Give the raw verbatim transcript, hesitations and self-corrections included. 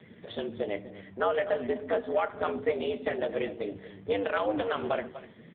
In it. Now let us discuss what comes in each and everything. In round number